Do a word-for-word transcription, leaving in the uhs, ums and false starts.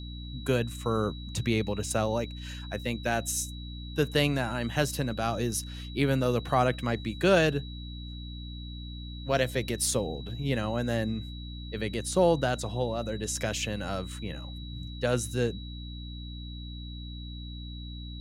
good for to be able to sell. Like, I think that's the thing that I'm hesitant about, is even though the product might be good, what if it gets sold, you know? And then if it gets sold, that's a whole other discussion of, you know, does the